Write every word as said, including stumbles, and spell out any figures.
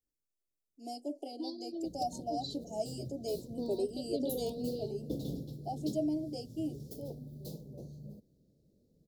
मेरे को ट्रेलर देख के तो ऐसा लगा कि भाई ये तो देखनी पड़ेगी, ये तो देखनी पड़ेगी। और फिर जब मैंने देखी तो